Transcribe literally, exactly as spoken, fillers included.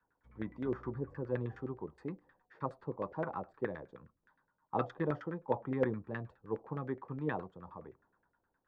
প্রীতি ও শুভেচ্ছা জানিয়ে শুরু করছি স্বাস্থ্য কথার আজকের আয়োজন। আজকের আসরে ককলিয়ার ইমপ্ল্যান্ট রক্ষণাবেক্ষণ নিয়ে আলোচনা হবে।